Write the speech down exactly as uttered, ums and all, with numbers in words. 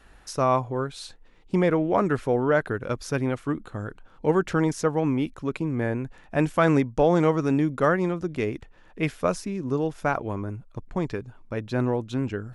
Sawhorse. He made a wonderful record, upsetting a fruit cart, overturning several meek-looking men, and finally bowling over the new guardian of the gate, a fussy little fat woman appointed by General Ginger.